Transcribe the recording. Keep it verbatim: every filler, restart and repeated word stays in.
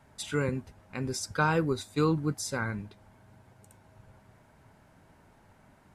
strength, and the sky was filled with sand.